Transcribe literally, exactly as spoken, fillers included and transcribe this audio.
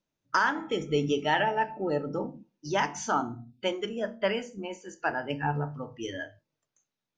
Antes de llegar al acuerdo, Jackson tendría tres meses para dejar la propiedad.